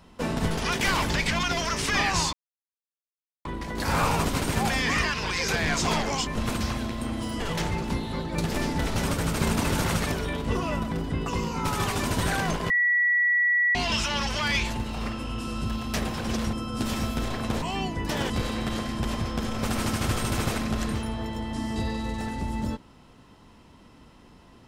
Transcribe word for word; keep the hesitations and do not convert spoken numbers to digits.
Look out! They coming over the fence! Manhandle these assholes! Ball is on the way!